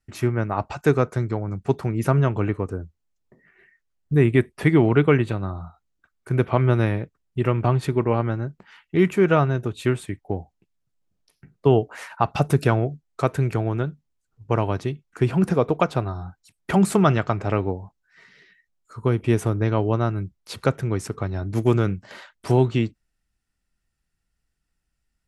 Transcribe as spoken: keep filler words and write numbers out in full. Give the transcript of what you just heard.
지으면 아파트 같은 경우는 보통 이, 삼 년 걸리거든. 근데 이게 되게 오래 걸리잖아. 근데 반면에 이런 방식으로 하면은 일주일 안에도 지을 수 있고, 또 아파트 경우 같은 경우는 뭐라고 하지? 그 형태가 똑같잖아. 평수만 약간 다르고. 그거에 비해서 내가 원하는 집 같은 거 있을 거 아니야. 누구는 부엌이